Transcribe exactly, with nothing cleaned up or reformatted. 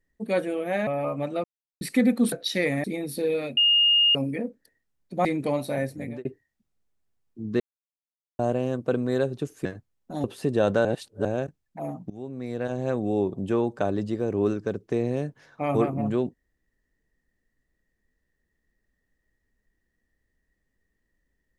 का जो है अ, मतलब इसके भी कुछ अच्छे हैं सीन्स होंगे। तो सीन कौन सा है इसमें का? देख देख आ रहे हैं, पर मेरा जो फे- हाँ सबसे ज्यादा है है, हाँ वो मेरा है, वो जो काली जी का रोल करते हैं। हाँ हाँ और हाँ। जो